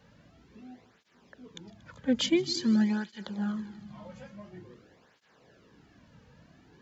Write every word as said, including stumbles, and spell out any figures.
включи самолеты два